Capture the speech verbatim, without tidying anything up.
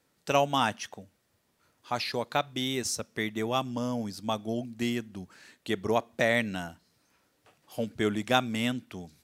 Traumático. Rachou a cabeça, perdeu a mão, esmagou o dedo, quebrou a perna, rompeu o ligamento.